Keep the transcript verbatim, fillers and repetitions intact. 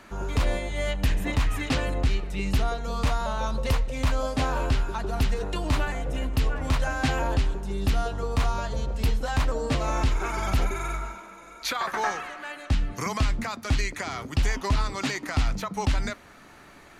It is all over, I'm taking over. I just do my thing to put that. It is all over, it is all over. Chapo, Roman Catholica, we take go Angolika, Chapo can never.